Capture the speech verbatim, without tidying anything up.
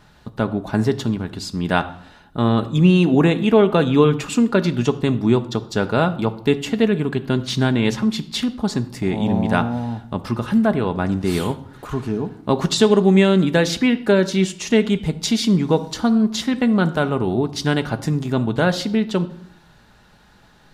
다고 관세청이 밝혔습니다. 어, 이미 올해 일월과 이월 초순까지 누적된 무역 적자가 역대 최대를 기록했던 지난해의 삼십칠 퍼센트에 아... 이릅니다. 어, 불과 한 달여 만인데요. 그러게요. 어, 구체적으로 보면 이달 십 일까지 수출액이 백칠십육억 천칠백만 달러로 지난해 같은 기간보다 십일 점